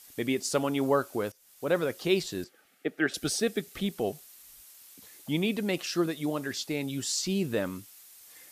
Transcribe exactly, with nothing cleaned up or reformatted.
Maybe it's someone you work with. Whatever the case is, if there's specific people, you need to make sure that you understand you see them